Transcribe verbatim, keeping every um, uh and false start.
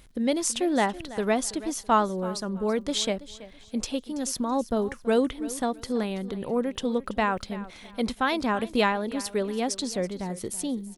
The minister left the rest of his followers on board the ship, and taking a small boat rowed himself to land in order to look about him and to find out if the island was really as deserted as it seemed.